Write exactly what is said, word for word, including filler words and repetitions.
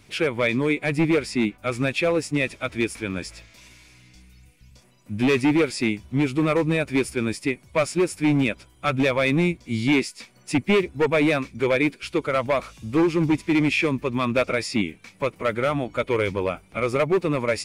Ше войной, а диверсией означало снять ответственность. Для диверсии международной ответственности последствий нет, а для войны есть. Теперь Бабаян говорит, что Карабах должен быть перемещен под мандат России, под программу, которая была разработана в России.